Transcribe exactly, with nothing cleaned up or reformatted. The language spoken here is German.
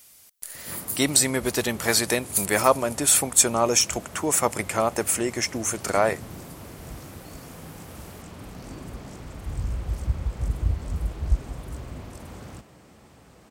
Geben Sie mir bitte den Präsidenten. Wir haben ein dysfunktionales Strukturfabrikat der Pflegestufe drei.